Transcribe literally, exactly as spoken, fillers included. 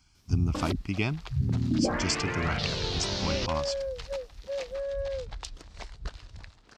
Then the fight began, suggested the racket as the boy paused.